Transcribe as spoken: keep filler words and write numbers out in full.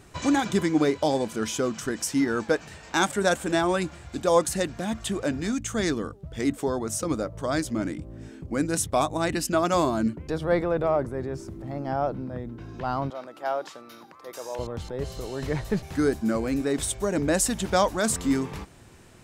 We're not giving away all of their show tricks here, but after that finale, the dogs head back to a new trailer, paid for with some of that prize money. When the spotlight is not on, just regular dogs, they just hang out and they lounge on the couch and take up all of our space, but we're good. Good knowing they've spread a message about rescue